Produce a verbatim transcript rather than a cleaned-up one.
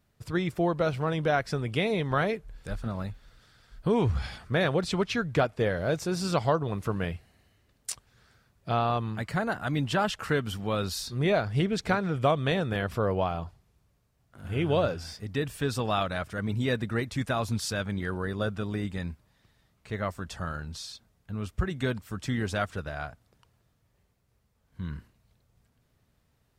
three, four best running backs in the game, right? Definitely. Ooh, man, what's your, what's your gut there? That's, this is a hard one for me. Um, I kind of, I mean, Josh Cribbs was... Yeah, he was kind of the man there for a while. He was. Uh, it did fizzle out after. I mean, he had the great two thousand seven year where he led the league in kickoff returns and was pretty good for two years after that. Hmm.